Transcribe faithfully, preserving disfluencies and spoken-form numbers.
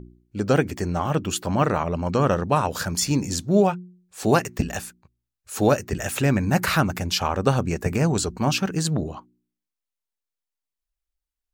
لدرجة إن عرضه استمر على مدار أربعة وخمسين أسبوع. في وقت الأف... في وقت الأفلام الناجحة ما كانش عرضها بيتجاوز اتناشر أسبوع.